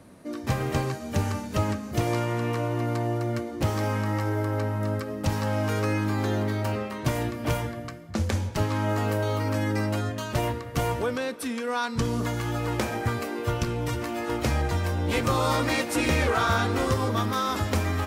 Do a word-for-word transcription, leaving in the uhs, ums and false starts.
We me tiranu, Ibo me tiranu, mama.